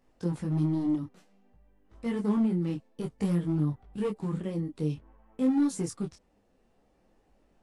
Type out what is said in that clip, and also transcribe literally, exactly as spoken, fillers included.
Ton femenino. Perdónenme, eterno, recurrente. Hemos escuchado